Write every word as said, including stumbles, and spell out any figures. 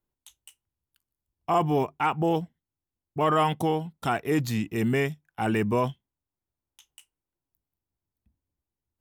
Ọ bụ akpụ kpọrọ nkụ ka e ji eme alịbọ.